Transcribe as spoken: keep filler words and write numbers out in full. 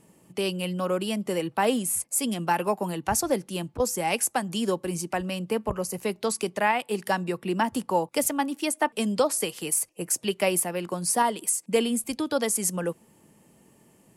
en el nororiente del país. Sin embargo, con el paso del tiempo se ha expandido principalmente por los efectos que trae el cambio climático, que se manifiesta en dos ejes, explica Isabel González, del Instituto de Sismología.